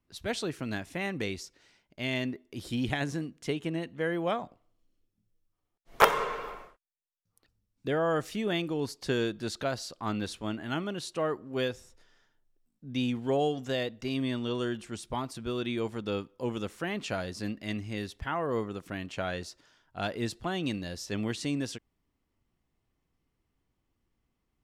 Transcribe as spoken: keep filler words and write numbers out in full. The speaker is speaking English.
especially from that fan base, and he hasn't taken it very well. There are a few angles to discuss on this one, and I'm going to start with the role that Damian Lillard's responsibility over the over the franchise and, and his power over the franchise uh, is playing in this. And we're seeing this